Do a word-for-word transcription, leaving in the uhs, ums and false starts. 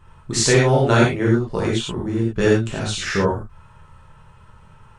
We stayed all night near the place where we had been cast ashore.